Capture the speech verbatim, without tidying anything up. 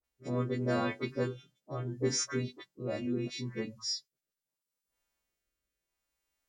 found in the article on discrete valuation rings.